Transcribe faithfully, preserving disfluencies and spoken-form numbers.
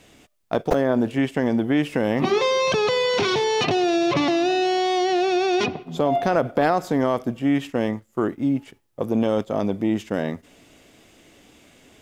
I play on the G string and the B string. So I'm kind of bouncing off the G string for each of the notes on the B string.